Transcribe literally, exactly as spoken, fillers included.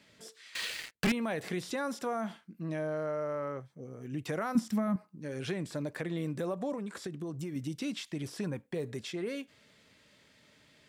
принимает христианство, э, лютеранство, э, женится на Каролине де Лабор. У них, кстати, было девять детей, четыре сына, пять дочерей.